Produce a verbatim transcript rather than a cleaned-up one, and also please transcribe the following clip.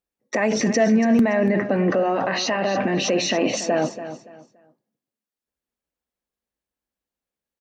Daeth y dynion i mewn i'r byngalo a siarad mewn lleisiau isel.